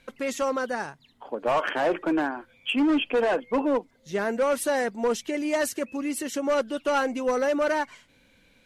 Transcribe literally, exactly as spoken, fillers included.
پیش آمده. خدا خیر کنه. چی مشکل است؟ بگو. ژنرال صاحب، مشکلی است که پلیس شما دو تا اندیوالای ما را